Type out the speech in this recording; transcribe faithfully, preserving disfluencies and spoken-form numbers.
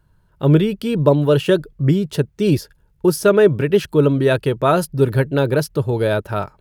अमरीकी बमवर्षक बी छत्तीस उस समय ब्रिटिश कोलंबिया के पास दुर्घटनाग्रस्त हो गया था।